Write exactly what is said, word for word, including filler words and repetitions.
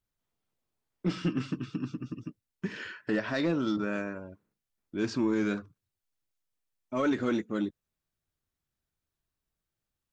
هي حاجة ال- اللي اسمه ايه ده؟ هقول لك هقول لك هقول لك